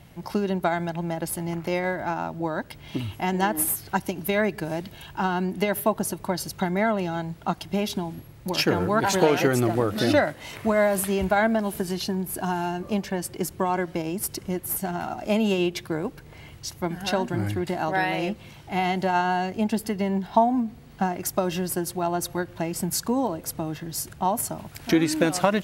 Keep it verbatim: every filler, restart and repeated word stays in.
include environmental medicine in their uh, work, mm. and that's, I think, very good. Um, their focus, of course, is primarily on occupational work, sure. on work exposure in the work. Yeah. Sure. Whereas the environmental physician's uh, interest is broader based. It's uh, any age group, from uh-huh. children right. through to elderly, right. and uh, interested in home uh, exposures as well as workplace and school exposures also. Judy Spence, how did